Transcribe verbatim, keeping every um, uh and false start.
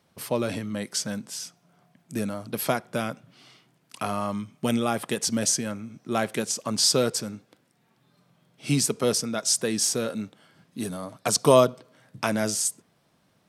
follow him makes sense. You know, the fact that um, when life gets messy and life gets uncertain, he's the person that stays certain, you know, as God and as